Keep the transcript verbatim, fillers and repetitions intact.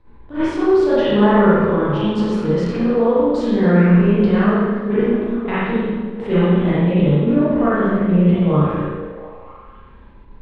But I suppose such matter of conscience as this can the local scenario be endowed, written, acted, filmed, and made a real part of the community life.